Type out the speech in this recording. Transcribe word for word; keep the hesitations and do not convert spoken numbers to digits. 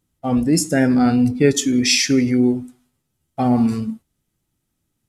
Um, this time I'm here to show you um